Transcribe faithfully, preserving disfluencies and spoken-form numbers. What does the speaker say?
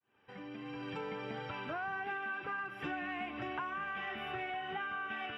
But I'm afraid I feel like